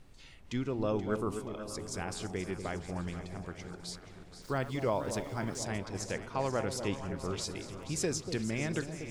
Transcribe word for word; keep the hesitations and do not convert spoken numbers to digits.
due to low river flows exacerbated by warming temperatures. Brad Udall is a climate scientist at Colorado State University. He says demand